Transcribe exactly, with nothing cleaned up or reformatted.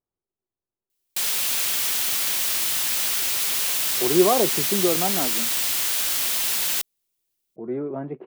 Orayı var ya kesin görmen lazım. Orayı bence